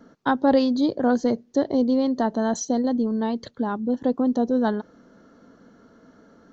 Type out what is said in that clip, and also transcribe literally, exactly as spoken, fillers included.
A Parigi, Rosette è diventata la stella di un night club frequentato dalla